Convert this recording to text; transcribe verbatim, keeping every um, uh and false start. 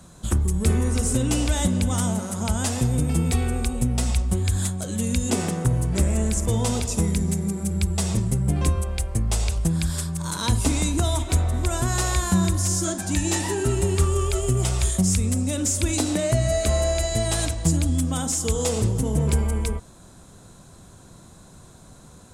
Roses and red wine, a little mess for two. I hear your rhapsody singing sweetly to my soul.